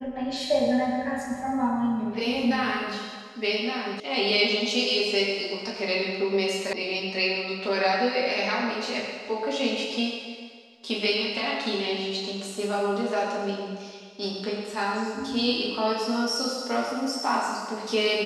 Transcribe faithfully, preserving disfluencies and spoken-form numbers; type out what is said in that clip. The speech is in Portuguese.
nem chega na educação formal ainda, eu fiquei Verdade, verdade. É, e aí a gente e você tá querendo ir para o mestrado, eu entrei no doutorado, é realmente é pouca gente que que vem até aqui, né? A gente tem que se valorizar também e pensar no que e quais os nossos próximos passos, porque